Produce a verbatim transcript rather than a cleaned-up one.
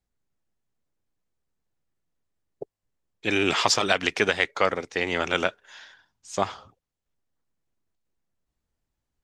اللي حصل قبل كده هيتكرر تاني ولا لا؟ صح.